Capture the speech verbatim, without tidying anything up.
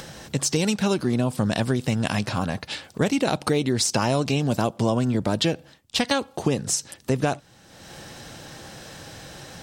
It's Danny Pellegrino from Everything Iconic. Ready to upgrade your style game without blowing your budget? Check out Quince. They've got